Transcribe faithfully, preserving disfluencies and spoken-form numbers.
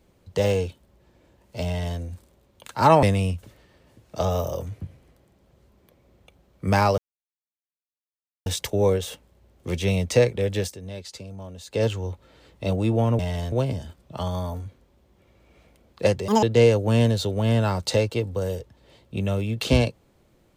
day. And I don't have any uh, malice towards Virginia Tech. They're just the next team on the schedule, and we want to win. Um, at the end of the day, a win is a win. I'll take it, but, you know, you can't